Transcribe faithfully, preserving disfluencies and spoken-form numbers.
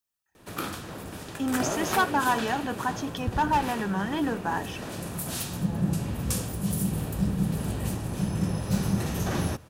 Il ne cessa par ailleurs de pratiquer parallèlement l'élevage.